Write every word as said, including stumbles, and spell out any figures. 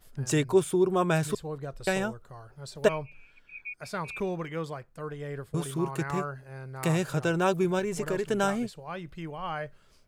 जेको सूर मां महसूस कयां हू सूर किथे कंहिं ख़तरनाक बीमारी जे करे त नाहे।